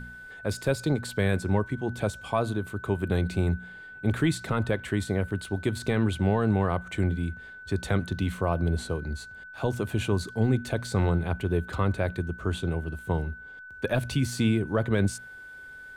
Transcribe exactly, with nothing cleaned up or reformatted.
As testing expands and more people test positive for COVID nineteen, increased contact tracing efforts will give scammers more and more opportunity to attempt to defraud Minnesotans. Health officials only text someone after they've contacted the person over the phone. The F T C recommends